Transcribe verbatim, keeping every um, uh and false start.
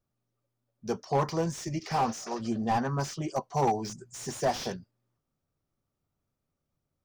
The Portland City Council unanimously opposed secession.